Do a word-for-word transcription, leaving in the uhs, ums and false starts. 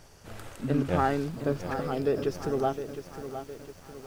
in the pine that's behind it, just to the left.